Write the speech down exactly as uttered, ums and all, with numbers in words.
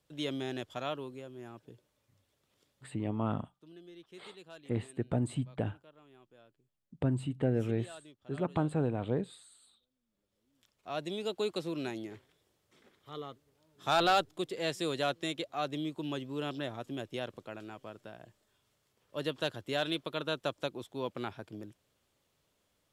दिया मैंने, फरार हो गया मैं यहाँ पे। Se llama este pancita, pancita de res. Es la panza de la res. आदमी का कोई कसूर नहीं है, हालात हालात कुछ ऐसे हो जाते हैं कि आदमी को मजबूरन अपने हाथ में हथियार पकड़ना पड़ता है, और जब तक हथियार नहीं पकड़ता तब तक उसको अपना हक मिल